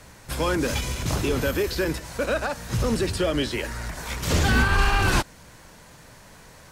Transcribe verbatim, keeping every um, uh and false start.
Freunde, die unterwegs sind, um sich zu amüsieren.